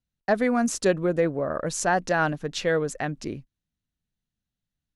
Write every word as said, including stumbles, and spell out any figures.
Everyone stood where they were or sat down if a chair was empty.